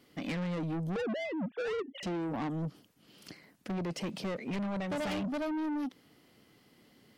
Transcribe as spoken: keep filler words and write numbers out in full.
the area you live in to, um, for you to take care, you know what I'm but saying? I, but I mean, like,